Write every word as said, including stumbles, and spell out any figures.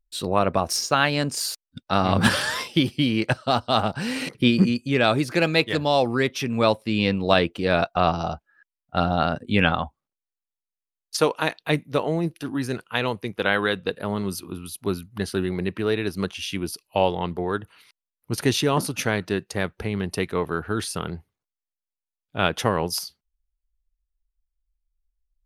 It's a lot about science. Um, Mhm. he, uh, he, he, you know, he's gonna make Yeah. them all rich and wealthy and like, uh, uh, uh, you know. So I, I the only th- reason I don't think that I read that Ellen was was was necessarily being manipulated as much as she was all on board was because she also tried to to have Payman take over her son, uh, Charles.